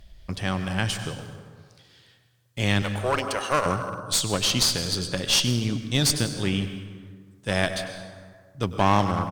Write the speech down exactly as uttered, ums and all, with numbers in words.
downtown Nashville. And according to her, this is what she says, is that she knew instantly that the bomber